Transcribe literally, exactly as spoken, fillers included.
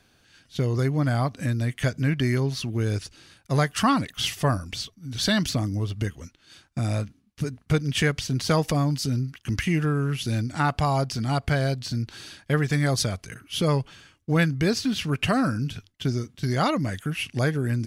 So they went out and they cut new deals with electronics firms. Samsung was a big one, uh, put, putting chips in cell phones and computers and iPods and iPads and everything else out there. So when business returned to the to the automakers later in